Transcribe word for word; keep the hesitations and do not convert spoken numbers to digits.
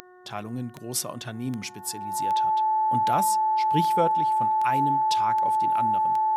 Teilungen großer Unternehmen spezialisiert hat. Und das sprichwörtlich von einem Tag auf den anderen.